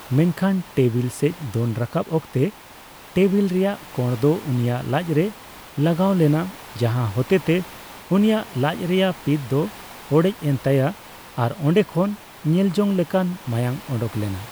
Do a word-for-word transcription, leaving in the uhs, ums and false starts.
ᱢᱮᱱᱠᱷᱟᱱ ᱴᱮᱵᱤᱞ ᱥᱮᱪ ᱫᱚᱱ ᱨᱟᱠᱟᱵ ᱚᱠᱛᱮ ᱴᱮᱵᱤᱞ ᱨᱮᱭᱟᱜ ᱠᱚᱬ ᱫᱚ ᱩᱱᱤᱭᱟᱜ ᱞᱟᱡᱽ ᱨᱮ ᱞᱟᱜᱟᱣ ᱞᱮᱱᱟ, ᱡᱟᱦᱟᱸ ᱦᱚᱛᱮᱛᱮ ᱩᱱᱤᱭᱟᱜ ᱞᱟᱡᱽ ᱨᱮᱭᱟᱜ ᱯᱤᱛ ᱫᱚ ᱚᱲᱮᱡ ᱮᱱ ᱛᱟᱭᱟ ᱟᱨ ᱚᱸᱰᱮ ᱠᱷᱚᱱ ᱧᱮᱞᱡᱚᱝ ᱞᱮᱠᱟᱱ ᱢᱟᱭᱟᱝ ᱚᱰᱳᱠ ᱞᱮᱱᱟ ᱾